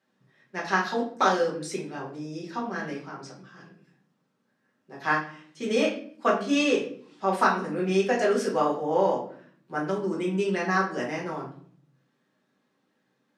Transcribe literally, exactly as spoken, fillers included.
นะคะเขาเติมสิ่งเหล่านี้เข้ามาในความสัมพันธ์นะคะทีนี้คนที่พอฟังถึงเรื่องนี้ก็จะรู้สึกว่าโอ้โหมันต้องดูนิ่งๆและน่าเบื่อแน่นอน